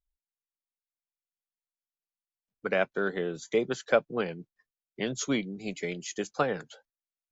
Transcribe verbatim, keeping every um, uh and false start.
But after his Davis Cup win in Sweden he changed his plans.